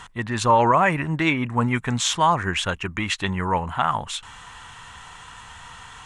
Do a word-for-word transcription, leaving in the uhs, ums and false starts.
It is all right indeed when you can slaughter such a beast in your own house.